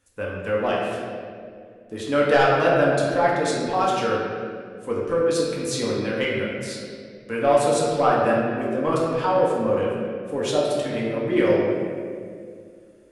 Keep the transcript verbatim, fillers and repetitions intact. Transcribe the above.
their life. This no doubt led them to practice imposture for the purpose of concealing their ignorance, but it also supplied them with the most powerful motive for substituting a real